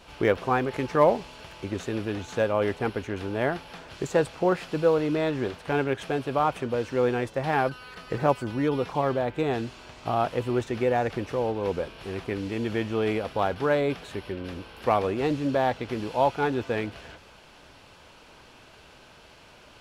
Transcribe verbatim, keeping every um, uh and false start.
We have climate control. You can individually set all your temperatures in there. This has Porsche stability management. It's kind of an expensive option, but it's really nice to have. It helps reel the car back in uh, if it was to get out of control a little bit. And it can individually apply brakes, it can throttle the engine back, it can do all kinds of things.